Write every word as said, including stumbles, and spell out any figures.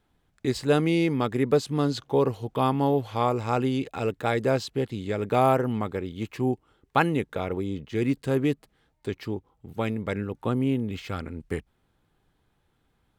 اِسلٲمی مغربس منٛز کوٚر حُکامو حال حالٕے القاعدہَس پیٹھ یلغار مگر یہِ چھُ پننہِ کاروٲیی جٲری تھٲوِتھ تہٕ چھُ وۄنۍ بین الاقوٲمی نِشانن پٮ۪ٹھ۔